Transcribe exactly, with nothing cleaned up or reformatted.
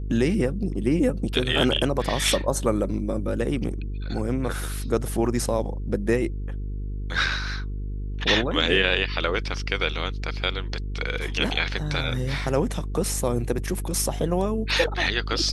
ليه يا ابني، ليه يا ابني كده؟ انا انا يعني بتعصب اصلا لما بلاقي م- مهمة في جاد فور دي صعبة، بتضايق. والله ما هي بجد. هي حلاوتها في كده، اللي هو انت فعلا بت لا، يعني عارف انت. هي حلاوتها القصة، انت بتشوف قصة حلوة ما وبتلعب. هي قصة